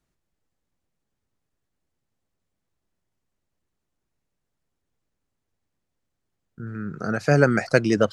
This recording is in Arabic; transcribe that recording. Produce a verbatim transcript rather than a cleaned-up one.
إمم، أنا فعلًا محتاج لده